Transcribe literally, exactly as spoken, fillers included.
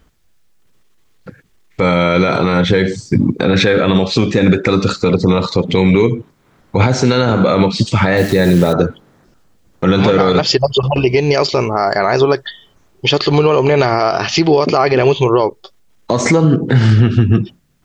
فلا انا شايف انا شايف انا مبسوط يعني بالثلاث اختيارات اللي انا اخترتهم دول، وحاسس ان انا هبقى مبسوط في حياتي يعني بعدها. ولا انت هو ايه انا عن رايك؟ نفسي لو ظهر لي جني اصلا ه... يعني عايز اقول لك مش هطلب منه ولا امنيه، انا ه- هسيبه واطلع اجري اموت من الرعب. اصلا